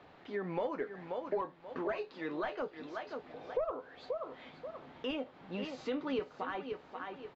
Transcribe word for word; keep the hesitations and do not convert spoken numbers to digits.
your motor, your motor or break your Lego pieces. Your Lego pieces. If you if simply apply, simply apply